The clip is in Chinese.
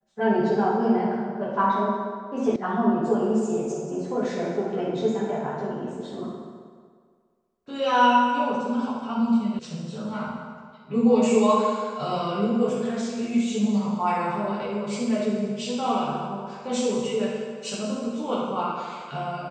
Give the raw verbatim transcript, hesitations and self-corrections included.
让你知道未来可能会发生，并且然后你做一些紧急措施，对不对？你是想表达这个意思是吗？对呀，因为我真的好怕梦见就成真啊。如果说，呃，如果说它是一个预知梦的话，然后，哎，我现在就已经知道了，然后，但是我却什么都不做的话，呃，